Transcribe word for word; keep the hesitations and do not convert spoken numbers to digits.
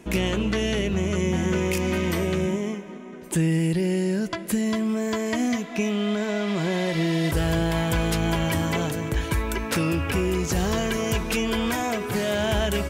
कहंदे ने तेरे उत्ते मैं किन्ना मरदा तू की जाने किन्ना प्यार